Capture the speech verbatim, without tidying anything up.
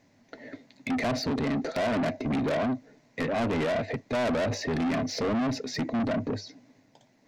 En caso de entrar en actividad, el área afectada serían zonas circundantes.